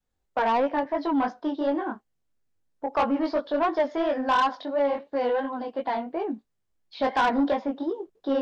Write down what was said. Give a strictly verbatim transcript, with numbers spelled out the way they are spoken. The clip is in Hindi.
पढ़ाई का अक्सर जो मस्ती की है ना, वो कभी भी सोचो ना, जैसे लास्ट में फेयरवेल होने के टाइम पे शैतानी कैसे की कि